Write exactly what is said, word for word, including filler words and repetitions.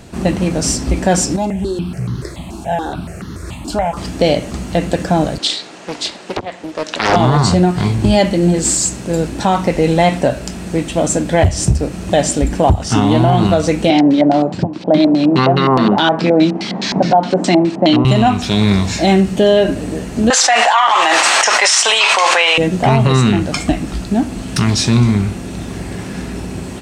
that he was, because when he uh, dropped dead at the college, which it happened at the college, ah, you know, he had in his uh, pocket a letter which was addressed to Wesley Clausen, ah. you know, and was again, you know, complaining mm-hmm. and arguing about the same thing, mm-hmm. you know. Mm-hmm. And uh, this went on and took his sleep away and all mm-hmm. this kind of thing, you know. I see.